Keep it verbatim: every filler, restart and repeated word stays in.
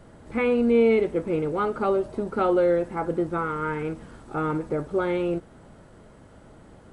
painted, if they're painted one colors, two colors, have a design, um, if they're plain.